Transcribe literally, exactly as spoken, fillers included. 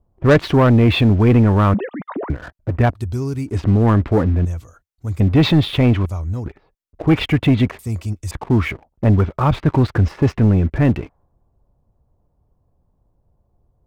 Threats to our nation waiting around every corner. Adaptability is more important than ever. When conditions change without notice, quick strategic thinking is crucial. And with obstacles consistently impending,